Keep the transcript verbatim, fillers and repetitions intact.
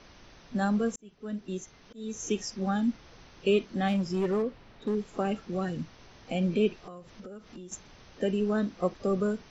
Number sequence is T six one eight nine zero two five Y and date of birth is thirty-first October